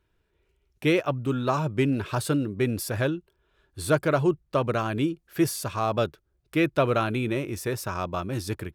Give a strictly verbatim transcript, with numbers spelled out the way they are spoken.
کہ عبد اللہ بن حصن بن سہل ذکرہ الطبرانی فی الصحابۃ کہ طبرانی نے اسے صحابہ میں ذکر